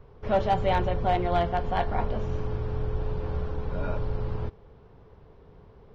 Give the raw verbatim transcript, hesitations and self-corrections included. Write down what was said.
Coach Essianze play in your life outside practice?